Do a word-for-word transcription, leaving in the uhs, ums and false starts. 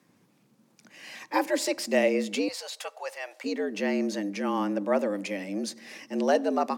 After six days, Jesus took with him Peter, James, and John, the brother of James, and led them up a